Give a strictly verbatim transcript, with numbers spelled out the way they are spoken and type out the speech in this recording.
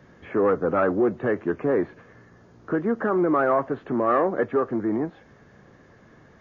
Sure that I would take your case. Could you come to my office tomorrow at your convenience?